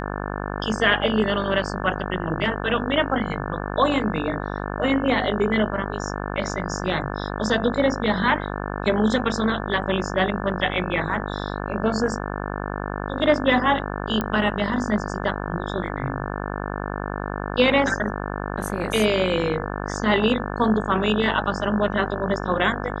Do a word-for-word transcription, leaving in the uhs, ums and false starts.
quizá el dinero no era su parte primordial, pero mira, por ejemplo, hoy en día, hoy en día el dinero para mí es esencial. O sea, tú quieres viajar, que muchas personas la felicidad la encuentra en viajar, entonces tú quieres viajar y para viajar se necesita mucho dinero. Quieres Así es. eh, salir con tu familia a pasar un buen rato en un restaurante,